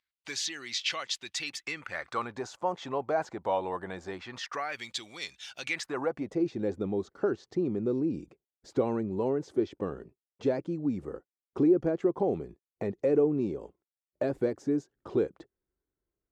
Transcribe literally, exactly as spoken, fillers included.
The series charts the tape's impact on a dysfunctional basketball organization striving to win against their reputation as the most cursed team in the league. Starring Lawrence Fishburne, Jackie Weaver, Cleopatra Coleman, and Ed O'Neill. F X's Clipped.